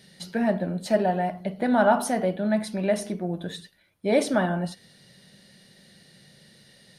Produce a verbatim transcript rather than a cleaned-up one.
pühendunud sellele, et tema lapsed ei tunneks millestki puudust ja esmajoones